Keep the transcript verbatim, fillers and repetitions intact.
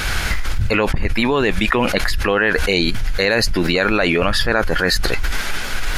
El objetivo de Beacon Explorer A era estudiar la ionosfera terrestre.